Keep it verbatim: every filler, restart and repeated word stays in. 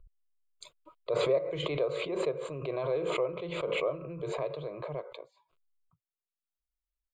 Das Werk besteht aus vier Sätzen generell freundlich verträumten bis heiteren Charakters.